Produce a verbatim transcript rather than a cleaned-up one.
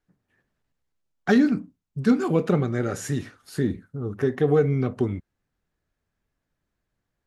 Hay un, de una u otra manera, sí, sí, qué, qué buen apunte.